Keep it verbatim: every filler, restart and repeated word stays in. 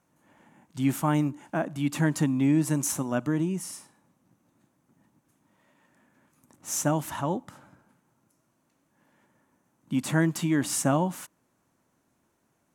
Do you find, uh, do you turn to news and celebrities? Self-help? Do you turn to yourself?